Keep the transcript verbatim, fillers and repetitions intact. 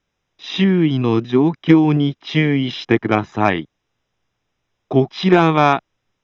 周囲の状況に注意してください。こちらは